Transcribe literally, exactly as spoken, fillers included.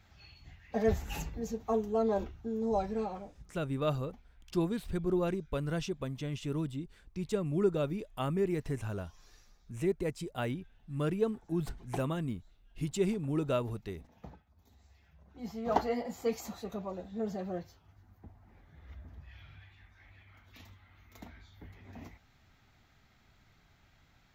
चा विवाह चोवीस फेब्रुवारी पंधराशे पंच्याऐंशी रोजी तिच्या मूळ गावी आमेर येथे झाला, जे त्याची आई मरियम उझ जमानी हिचेही मूळ गाव होते.